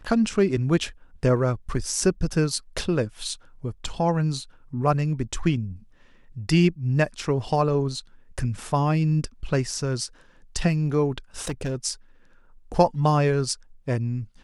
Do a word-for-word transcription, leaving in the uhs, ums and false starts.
country in which there are precipitous cliffs with torrents running between, deep natural hollows, confined places, tangled thickets, quagmires, and